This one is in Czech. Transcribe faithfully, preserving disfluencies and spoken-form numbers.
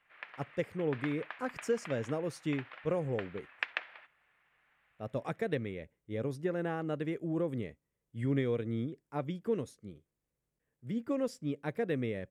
a technologii a chce své znalosti prohloubit. Tato akademie je rozdělená na dvě úrovně, juniorní a výkonnostní. Výkonnostní akademie